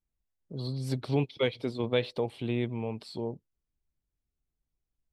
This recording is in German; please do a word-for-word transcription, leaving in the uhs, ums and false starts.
Also diese Grundrechte, so Recht auf Leben und so.